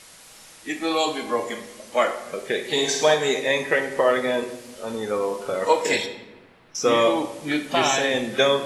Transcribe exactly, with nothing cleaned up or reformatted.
it will all be broken apart. Okay, can you explain the anchoring part again? I need a little clarification. Okay. So you, you you're saying don't